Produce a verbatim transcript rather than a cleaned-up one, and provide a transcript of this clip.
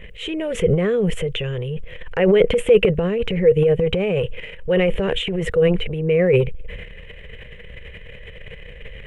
"She knows it now," said Johnny. "I went to say goodbye to her the other day when I thought she was going to be married.